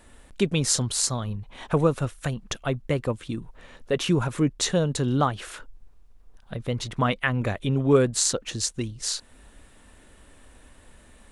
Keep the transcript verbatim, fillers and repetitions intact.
Give me some sign, however faint, I beg of you, that you have returned to life." I vented my anger in words such as these.